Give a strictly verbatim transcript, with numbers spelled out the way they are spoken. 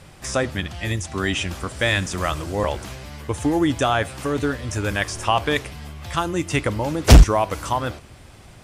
excitement and inspiration for fans around the world. Before we dive further into the next topic, kindly take a moment to drop a comment